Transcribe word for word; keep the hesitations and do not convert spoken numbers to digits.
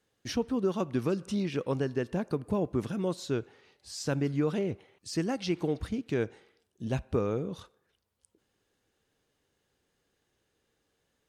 champion d'Europe de voltige en aile delta, comme quoi on peut vraiment se, s'améliorer. C'est là que j'ai compris que la peur